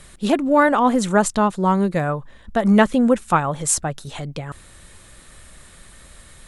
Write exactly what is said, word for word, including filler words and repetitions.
He had worn all his rust off long ago, but nothing would file his spiky head down.